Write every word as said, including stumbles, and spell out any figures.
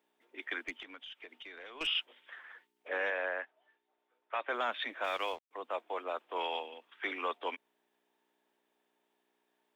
η κριτική με τους κερκυραίους. Ε, θα ήθελα να συγχαρώ πρώτα απ' όλα το φίλο το